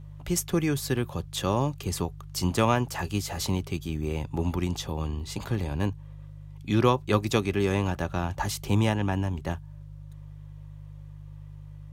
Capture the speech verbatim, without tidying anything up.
피스토리우스를 거쳐 계속 진정한 자기 자신이 되기 위해 몸부림쳐온 싱클레어는 유럽 여기저기를 여행하다가 다시 데미안을 만납니다.